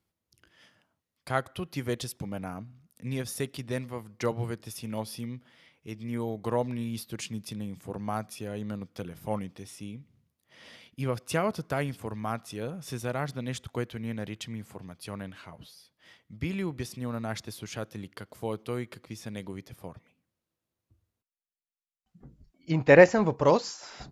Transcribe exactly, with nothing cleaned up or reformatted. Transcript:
Както ти вече спомена, ние всеки ден в джобовете си носим едни огромни източници на информация, именно телефоните си. И в цялата тая информация се заражда нещо, което ние наричаме информационен хаос. Би ли обяснил на нашите слушатели какво е той и какви са неговите форми? Интересен въпрос.